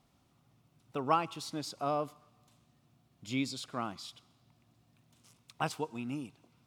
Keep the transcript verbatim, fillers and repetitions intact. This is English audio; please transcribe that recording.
The righteousness of Jesus Christ. That's what we need.